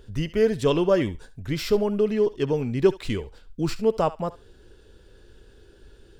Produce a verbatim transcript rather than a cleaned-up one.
দ্বীপের জলবায়ু গ্রীষ্মমণ্ডলীয় এবং নিরক্ষীয়, উষ্ণ তাপমাত্রার।